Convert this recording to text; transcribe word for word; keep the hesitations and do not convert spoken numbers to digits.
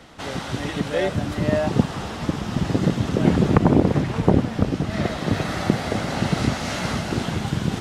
Nee. Ja.